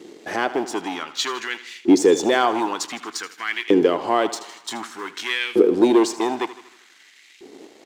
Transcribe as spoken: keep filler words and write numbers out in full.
happened to the young children. He says now he wants people to find it in their hearts to forgive leaders in the